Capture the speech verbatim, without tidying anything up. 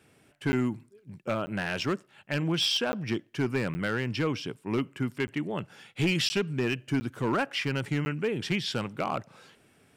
to uh, Nazareth and was subject to them, Mary and Joseph, Luke two fifty-one. He submitted to the correction of human beings. He's Son of God.